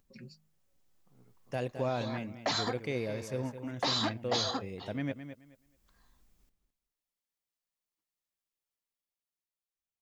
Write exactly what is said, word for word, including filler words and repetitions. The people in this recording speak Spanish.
Tal cual, men. Yo creo que a veces uno en esos momentos eh, también me,